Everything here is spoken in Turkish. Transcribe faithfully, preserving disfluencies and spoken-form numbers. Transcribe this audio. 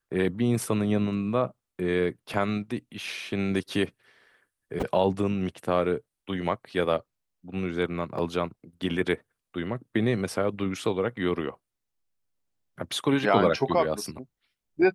e, bir insanın yanında e, kendi işindeki e, aldığın miktarı duymak ya da bunun üzerinden alacağın geliri duymak beni mesela duygusal olarak yoruyor. Yani psikolojik Yani olarak çok yoruyor aslında. haklısın.